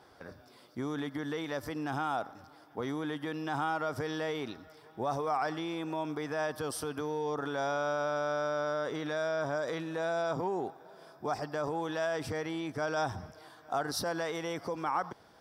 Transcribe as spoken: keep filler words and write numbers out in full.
يولج الليل في النهار ويولج النهار في الليل وهو عليم بذات الصدور. لا إله إلا هو وحده لا شريك له. أرسل إليكم عبد